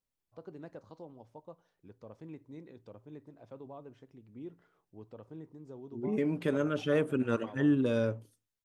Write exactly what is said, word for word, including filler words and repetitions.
اعتقد انها كانت خطوه موفقه للطرفين الاثنين. الطرفين الاثنين افادوا بعض بشكل كبير، والطرفين الاثنين زودوا بعض. ويمكن انا شايف ان رحيل